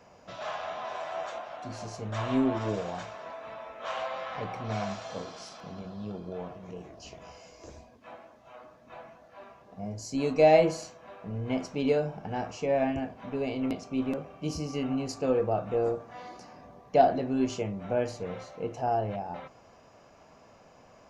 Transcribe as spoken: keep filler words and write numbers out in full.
This is a new war. I command folks in a new war engage. And see you guys in the next video. I'm not sure I'm not doing it in the next video. This is a new story about the Dark Revolution versus Italia.